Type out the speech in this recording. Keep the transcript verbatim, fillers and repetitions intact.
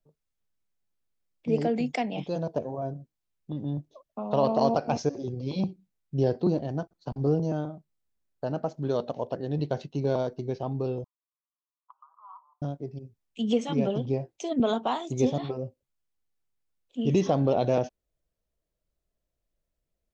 Jadi ya, kaldu ikan ya? Itu enak tekwan. Mm-mm. Kalau otak-otak Oh, asli ini, dia tuh yang enak sambelnya. Karena pas beli otak-otak ini dikasih tiga, tiga sambel. Nah, ini. tiga Iya, sambal? tiga. Itu sambal apa Tiga aja? sambel. Tiga Jadi sambel sambal. ada